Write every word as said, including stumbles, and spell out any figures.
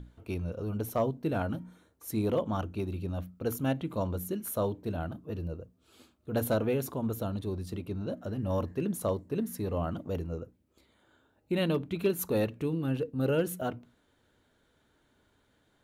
ചെയ്യുന്നത്. അതുകൊണ്ട് സൗത്തിലാണ് zero mark ചെയ്തിരിക്കുന്നത്. പ്രിസ്മാറ്റിക് കോമ്പസിൽ സൗത്തിലാണ് വരുന്നത്. ഇവിടെ സർവേയേഴ്സ് കോമ്പസ് ആണ് ചോദിച്ചിരിക്കുന്നത്. അത് നോർത്തിലും സൗത്തിലും സീറോ ആണ് വരുന്നത്. In an optical square two mirrors R